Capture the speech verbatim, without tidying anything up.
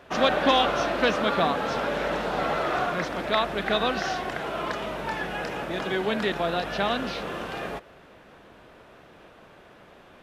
Woodcourt, Chris McCart. Chris McCart recovers. Appeared to be winded by that challenge.